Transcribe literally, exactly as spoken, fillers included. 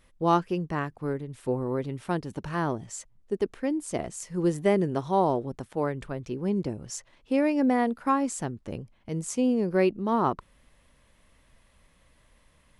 walking backward and forward in front of the palace, that the princess, who was then in the hall with the four and twenty windows, hearing a man cry something and seeing a great mob,